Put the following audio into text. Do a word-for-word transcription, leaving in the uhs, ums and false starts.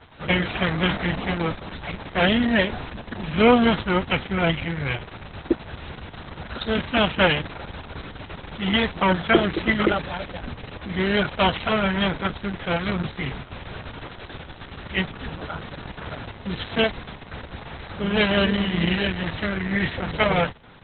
geçiyor. Yani yine zorla sokasına giriyor. Sırttan sayı. İyi parça uçuyor. Geri pasta önüne katıp tarla uçuyor. İşte bu da yani yine geçiyor. Yüz şaka var.